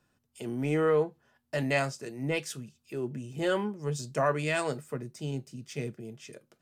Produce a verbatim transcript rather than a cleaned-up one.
And Miro announced that next week it will be him versus Darby Allin for the T N T Championship.